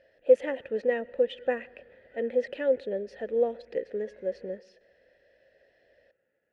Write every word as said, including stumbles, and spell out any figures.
His hat was now pushed back, and his countenance had lost its listlessness.